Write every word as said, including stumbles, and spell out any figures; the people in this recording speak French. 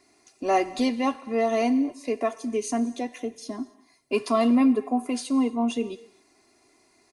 La Gewerkverein fait partie des syndicats chrétiens, étant elle-même de confession évangélique.